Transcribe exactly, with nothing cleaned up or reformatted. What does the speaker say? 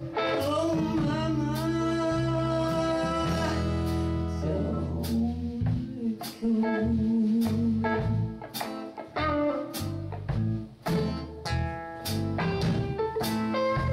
Oh mama, don't let go.